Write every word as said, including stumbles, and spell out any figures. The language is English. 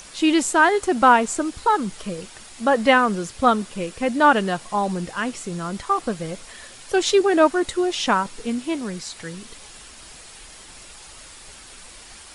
She decided to buy some plum cake, but Downes's plum cake had not enough almond icing on top of it, so she went over to a shop in Henry Street.